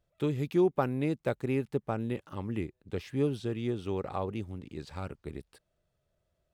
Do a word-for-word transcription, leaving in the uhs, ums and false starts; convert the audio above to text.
تُہۍ ہیٚکِو پنٕنہِ تقریر تہٕ پننہِ عملہِ دۄشوٕیو ذٔریعہٕ زور آوری ہُنٛد اظہار کٔرِتھ۔